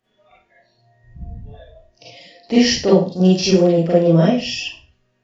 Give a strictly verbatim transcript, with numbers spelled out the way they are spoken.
Ты что, ничего не понимаешь?